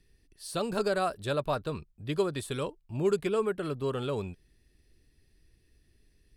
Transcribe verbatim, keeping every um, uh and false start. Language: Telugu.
సంఘగరా జలపాతం దిగువ దిశలో మూడు కిలోమీటర్ల దూరంలో ఉంది.